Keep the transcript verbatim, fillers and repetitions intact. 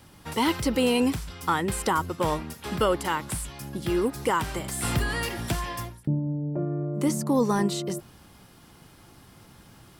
Back to being unstoppable. Botox, you got this. This school lunch is...